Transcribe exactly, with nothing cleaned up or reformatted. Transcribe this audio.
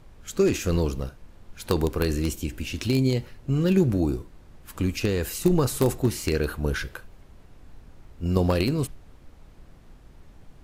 Что еще нужно, чтобы произвести впечатление на любую, включая всю массовку серых мышек? Но Марину